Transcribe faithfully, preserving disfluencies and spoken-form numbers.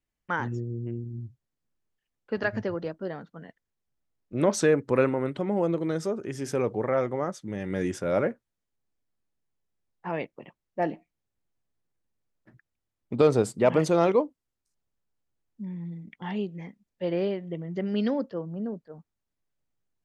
Más. Mm, ¿Qué otra categoría podríamos poner? no sé, por el momento vamos jugando con eso y si se le ocurre algo más, me, me dice, dale. A ver, bueno, dale. Entonces, ¿ya A pensó en algo? Mm, ay, esperé, deme un minuto, un minuto.